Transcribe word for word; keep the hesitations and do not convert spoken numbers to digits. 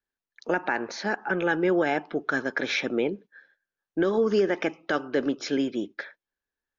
La pansa, en la meua època de creixement, no gaudia d'aquest toc de mig líric.